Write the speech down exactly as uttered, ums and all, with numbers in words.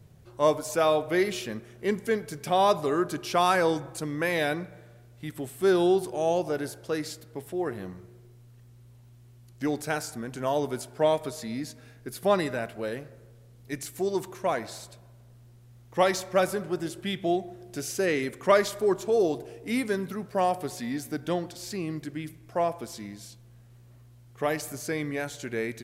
of salvation. Infant to toddler, to child to man, he fulfills all that is placed before him. The Old Testament and all of its prophecies, it's funny that way. It's full of Christ. Christ present with his people to save. Christ foretold even through prophecies that don't seem to be prophecies. Christ the same yesterday,